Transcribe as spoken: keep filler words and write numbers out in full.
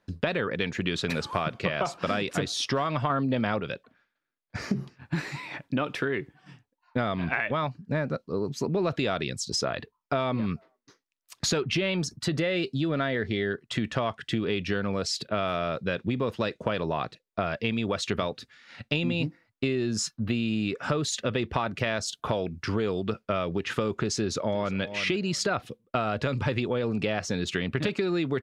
better at introducing this podcast, but I, I strong-armed him out of it. Not true. Um, right. Well, eh, that, we'll let the audience decide. Um, yeah. So, James, today you and I are here to talk to a journalist uh, that we both like quite a lot, uh, Amy Westervelt. Amy mm-hmm. is the host of a podcast called Drilled, uh, which focuses on, on shady stuff uh, done by the oil and gas industry. And particularly, we're